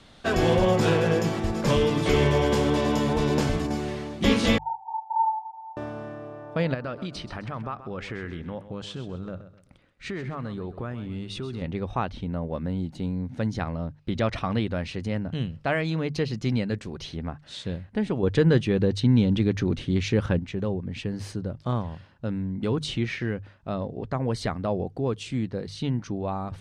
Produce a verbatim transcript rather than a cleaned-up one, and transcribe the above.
在我们口中一起。欢迎来到一起弹唱吧，我是李诺，我是文乐。事实上呢，有关于修剪这个话题呢，我们已经分享了比较长的一段时间了。嗯，当然因为这是今年的主题嘛。是。但是我真的觉得今年这个主题是很值得我们深思的。哦。嗯，尤其是呃，我当我想到我过去的信主啊、